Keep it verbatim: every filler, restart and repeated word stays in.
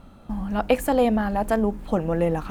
อ๋อแล้วเอ็กซเรย์มาแล้วจะรู้ผลหมดเลยเหรอคะ